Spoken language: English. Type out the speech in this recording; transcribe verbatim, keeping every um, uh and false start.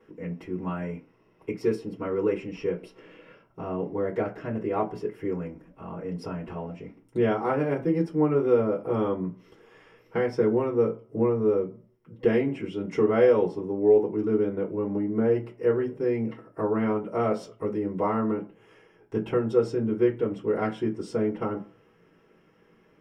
into my existence, my relationships, uh, where I got kind of the opposite feeling uh, in Scientology. Yeah, I, I think it's one of the, um, like I say, one of the one of the dangers and travails of the world that we live in, that when we make everything around us or the environment that turns us into victims, we're actually at the same time